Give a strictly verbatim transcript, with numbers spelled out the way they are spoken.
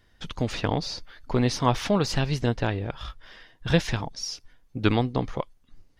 toute confiance, connaissant à fond le service d'intérieur. Référence : demande d'emploi.